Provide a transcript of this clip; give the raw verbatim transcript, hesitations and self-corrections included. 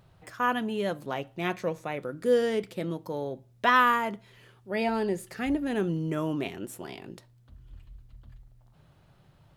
dichotomy of like natural fiber good, chemical bad. Rayon is kind of in a no man's land.